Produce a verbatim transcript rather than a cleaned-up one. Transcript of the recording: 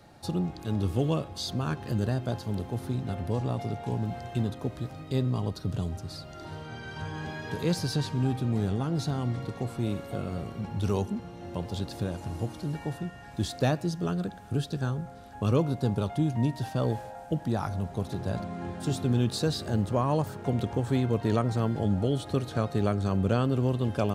En de volle smaak en de rijpheid van de koffie naar boven laten komen in het kopje eenmaal het gebrand is. De eerste zes minuten moet je langzaam de koffie uh, drogen, want er zit vrij veel vocht in de koffie. Dus tijd is belangrijk, rustig aan, maar ook de temperatuur niet te fel opjagen op korte tijd. Tussen de minuut zes en twaalf komt de koffie, wordt die langzaam ontbolsterd, gaat die langzaam bruiner worden. Kan